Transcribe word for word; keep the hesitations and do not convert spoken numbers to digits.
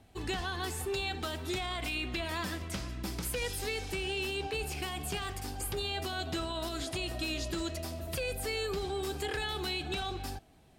Газ небо для ребят, все цветы пить хотят, с неба дождики ждут, птицы утром и днем.